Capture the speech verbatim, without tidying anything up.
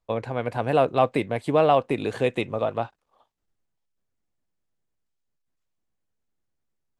เออทำไมมันทำให้เราเราติดไหมคิดว่าเราติดหรือเคยติดมาก่อนปะ